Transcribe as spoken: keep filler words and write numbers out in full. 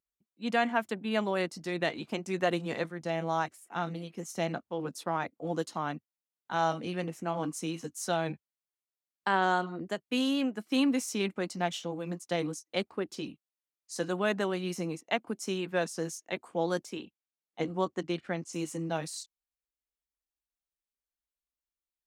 you don't have to be a lawyer to do that. You can do that in your everyday life, um, and you can stand up for what's right all the time, um, even if no one sees it. So um, the theme, the theme this year for International Women's Day was equity. So the word that we're using is equity versus equality, and what the difference is in those.